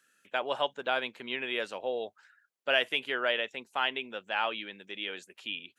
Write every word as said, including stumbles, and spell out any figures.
That will help the diving community as a whole. But I think you're right. I think finding the value in the video is the key.